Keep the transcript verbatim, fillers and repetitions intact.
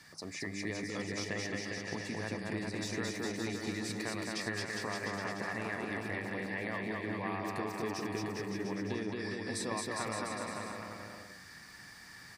I'm sure you guys understand what you got to do is stressful week. You just kind of cherish Friday night to hang out with your family, hang out with your wife, go fishing, do whatever you want to do. And so I'm kind of